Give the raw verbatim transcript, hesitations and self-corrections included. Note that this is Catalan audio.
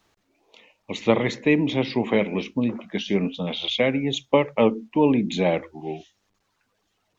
Els darrers temps ha sofert les modificacions necessàries per actualitzar-lo.